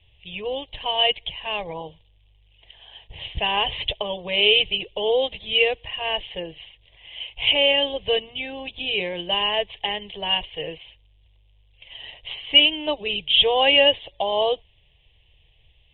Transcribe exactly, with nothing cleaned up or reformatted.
Yuletide Carol. Fast away the old year passes. Hail the new year, lads and lasses. Sing we joyous all